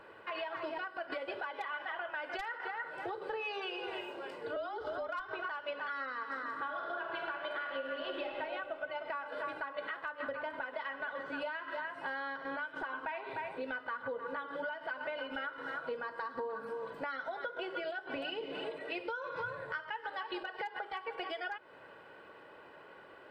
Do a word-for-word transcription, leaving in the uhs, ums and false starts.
yang suka terjadi pada anak remaja putri. Terus kurang vitamin A. Kalau kurang vitamin A ini biasanya pemberian vitamin A kami berikan pada anak usia uh, enam sampai lima tahun, enam bulan sampai lima tahun. Nah, untuk gizi lebih itu akan mengakibatkan penyakit degeneratif.